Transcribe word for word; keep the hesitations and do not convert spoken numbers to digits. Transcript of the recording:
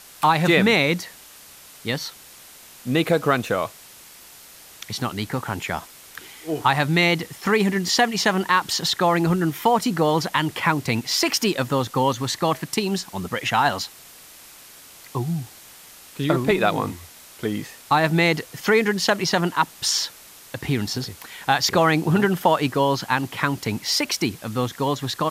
I have Jim. made... Yes? Nico Crenshaw. It's not Nico Crenshaw. Ooh. I have made three hundred seventy-seven apps, scoring one hundred forty goals and counting. sixty of those goals were scored for teams on the British Isles. Ooh. Could you Ooh. repeat that one, please? I have made three hundred seventy-seven apps appearances, uh, scoring one hundred forty goals and counting. sixty of those goals were scored